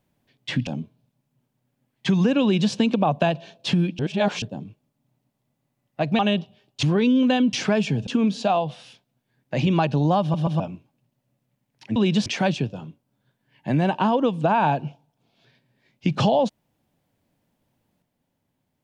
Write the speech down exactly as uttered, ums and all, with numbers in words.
to them. To literally, just think about that, to treasure them. Like, man wanted to bring them treasure to himself, that he might love them. And really just treasure them. And then out of that, he calls